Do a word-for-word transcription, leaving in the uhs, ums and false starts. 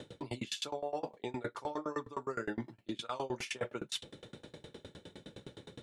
he saw in the corner of the room his old shepherd's